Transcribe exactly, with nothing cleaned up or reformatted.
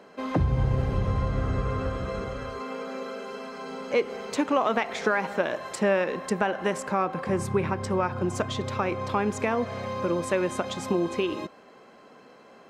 It took a lot of extra effort to develop this car because we had to work on such a tight timescale, but also with such a small team.